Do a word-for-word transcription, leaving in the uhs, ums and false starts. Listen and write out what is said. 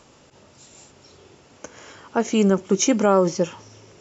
афина включи браузер